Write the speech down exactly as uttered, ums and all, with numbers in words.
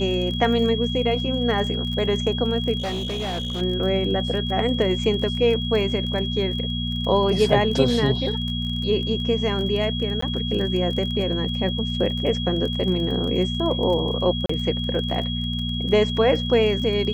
Eh, también me gusta ir al gimnasio, pero es que como estoy tan pegada con lo de la trotada, entonces siento que puede ser cualquier, o ir al Exacto, sí. gimnasio y, y que sea un día de pierna, porque los días de pierna que hago fuerte es cuando termino esto, o, o puede ser trotar. Después puede ser